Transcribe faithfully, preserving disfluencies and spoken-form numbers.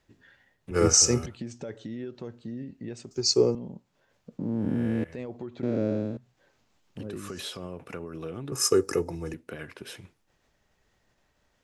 Ele Aham. sempre quis estar aqui, eu tô aqui, e essa pessoa não, não tem a oportunidade. E tu foi Mas só pra Orlando ou foi pra alguma ali perto, assim?